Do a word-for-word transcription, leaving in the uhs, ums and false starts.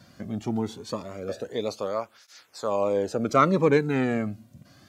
en to-måls sejr eller, eller større. Så, så med tanke på den, øh,